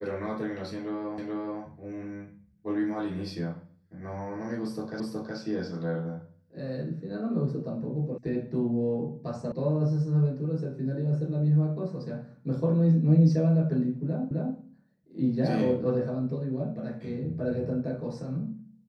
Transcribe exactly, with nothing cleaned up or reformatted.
pero no, terminó siendo, siendo un... Volvimos al inicio. No, no me gustó, gustó casi eso, la verdad. Eh, el final no me gustó tampoco porque tuvo pasar todas esas aventuras y al final iba a ser la misma cosa. O sea, mejor no, no iniciaban la película, ¿verdad? Y ya, sí. o, o dejaban todo igual. ¿Para qué, para qué tanta cosa, no?